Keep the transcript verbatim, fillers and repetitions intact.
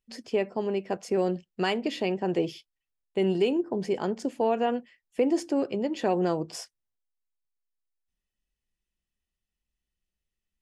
zu Tierkommunikation, mein Geschenk an dich. Den Link, um sie anzufordern, findest du in den Shownotes.